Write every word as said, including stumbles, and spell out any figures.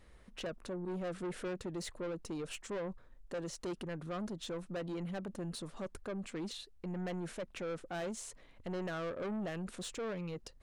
chapter we have referred to this quality of straw that is taken advantage of by the inhabitants of hot countries in the manufacture of ice and in our own land for storing it.